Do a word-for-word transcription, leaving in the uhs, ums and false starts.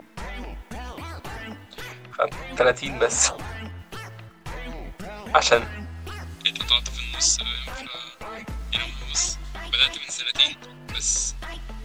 ثلاثين بس عشان اتقطعت في النص ف يعني بص بدأت من سنتين بس